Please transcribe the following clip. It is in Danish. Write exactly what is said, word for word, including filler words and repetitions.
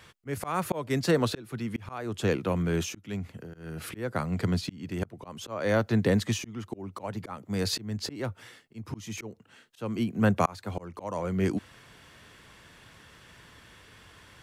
Med fare for at gentage mig selv, fordi vi har jo talt om øh, cykling øh, flere gange, kan man sige, i det her program, så er den danske cykelskole godt i gang med at cementere en position, som en, man bare skal holde godt øje med.